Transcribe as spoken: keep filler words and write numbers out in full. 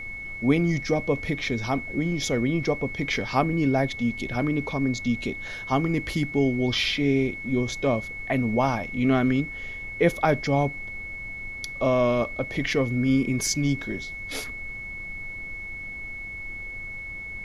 when you drop a picture, how when you sorry when you drop a picture, how many likes do you get? How many comments do you get? How many people will share your stuff, and why? You know what I mean? If I drop uh, a picture of me in sneakers,